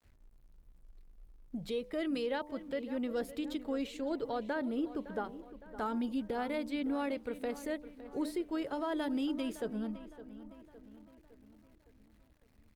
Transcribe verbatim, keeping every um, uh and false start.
जेकर मेरा पुत्तर यूनीवर्सिटी च कोई शोध औह्दा नेईं तुपदा तां मिगी डर ऐ जे नुआढ़े प्रोफैसर उस्सी कोई हवाला नेईं देई सकङन।